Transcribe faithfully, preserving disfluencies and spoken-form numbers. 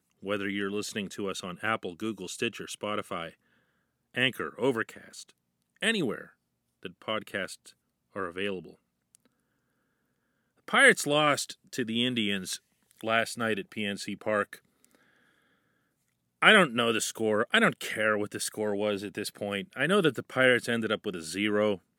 Whether you're listening to us on Apple, Google, Stitcher, Spotify, Anchor, Overcast, anywhere that podcasts are available. The Pirates lost to the Indians last night at P N C Park. I don't know the score. I don't care what the score was at this point. I know that the Pirates ended up with a zero.